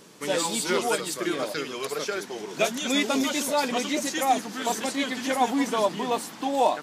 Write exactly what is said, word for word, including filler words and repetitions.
Мы ничего не сделали. Мы там не писали, мы десять раз. Посмотрите, вчера вызовов было сто.